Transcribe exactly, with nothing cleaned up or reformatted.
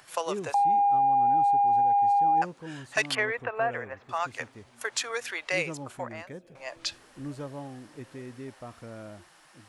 full of this. I carried the letter in his pocket for two or three days before answering it.